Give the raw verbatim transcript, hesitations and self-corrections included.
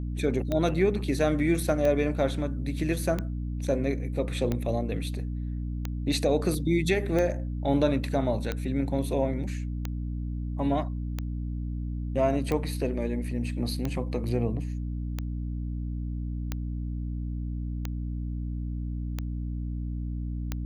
Çocuk ona diyordu ki sen büyürsen eğer benim karşıma dikilirsen seninle kapışalım falan demişti. İşte o kız büyüyecek ve ondan intikam alacak. Filmin konusu oymuş. Ama yani çok isterim öyle bir film çıkmasını. Çok da güzel olur.